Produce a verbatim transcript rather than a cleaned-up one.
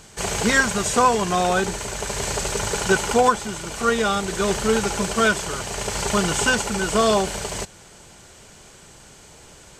Here's the solenoid that forces the Freon to go through the compressor. When the system is off,